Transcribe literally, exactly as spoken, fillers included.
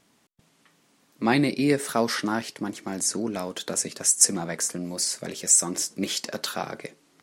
Meine Ehefrau schnarcht manchmal so laut, dass ich das Zimmer wechseln muss, weil ich es sonst nicht ertrage.